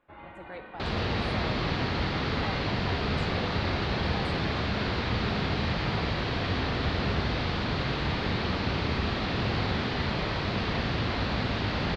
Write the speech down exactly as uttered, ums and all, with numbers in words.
That's a great question.